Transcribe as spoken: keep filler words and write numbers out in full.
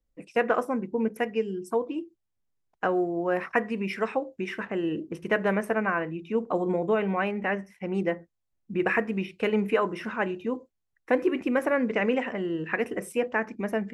الكتاب ده اصلا بيكون متسجل صوتي، او حد بيشرحه بيشرح ال- الكتاب ده مثلا على اليوتيوب، او الموضوع المعين انت عايزه تفهميه ده بيبقى حد بيتكلم فيه او بيشرحه على اليوتيوب. فانت بنتي مثلا بتعملي ح- الحاجات الاساسيه بتاعتك مثلا في